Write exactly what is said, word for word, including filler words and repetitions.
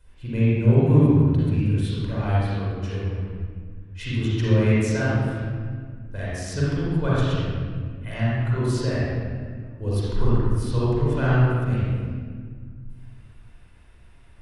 He made no movement of either surprise or of joy. She was joy itself. That simple question, Anne Cosette, was put with so profound a faith